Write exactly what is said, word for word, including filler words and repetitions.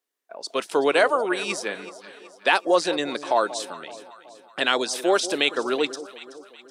But for whatever reason, that wasn't in the cards for me. And I was forced to make a really